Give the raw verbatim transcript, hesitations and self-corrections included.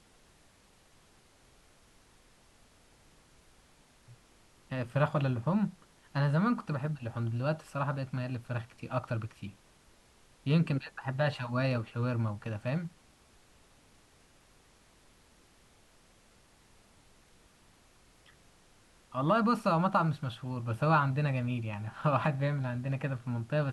آه، فراخ ولا اللحوم؟ انا زمان كنت بحب اللحوم، دلوقتي الصراحه بقيت ميال للفراخ كتير اكتر بكتير. يمكن بقيت بحبها شوايه وشاورما وكده، فاهم؟ والله بص، هو مطعم مش مشهور بس هو عندنا جميل يعني هو واحد بيعمل عندنا كده في المنطقه.